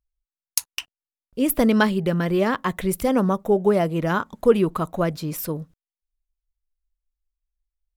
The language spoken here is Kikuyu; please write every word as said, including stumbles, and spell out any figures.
Easter nĩ mahinda marĩa Akristiano makũngũyagĩra kũriũka kwa Jesũ.